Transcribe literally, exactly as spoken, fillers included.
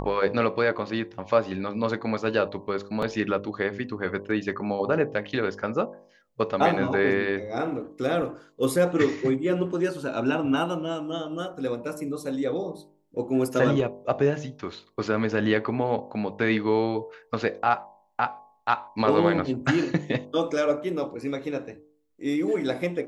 puede- no lo podía conseguir tan fácil. No, no sé cómo es allá. Tú puedes como decirle a tu jefe y tu jefe te dice como, dale, tranquilo, descansa. O Ah, también es no, pues ni de, cagando, claro. O sea, pero hoy día no podías, o sea, hablar nada, nada, nada, nada, te levantaste y no salía vos. ¿O cómo estaba? salía a pedacitos. O sea, me salía como, como te digo, no sé, a, a, a, más o Oh, menos. mentir. No, claro, aquí no, pues imagínate. Y uy, la gente